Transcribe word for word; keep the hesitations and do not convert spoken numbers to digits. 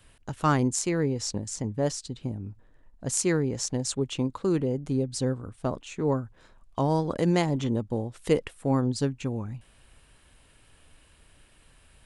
A fine seriousness invested him, a seriousness which included, the observer felt sure, all imaginable fit forms of joy.